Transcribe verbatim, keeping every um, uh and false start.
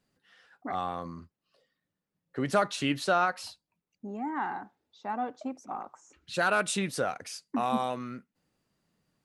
Right. Um, can we talk Cheap Socks? Yeah. Shout out Cheap Socks. Shout out Cheap Socks. Um,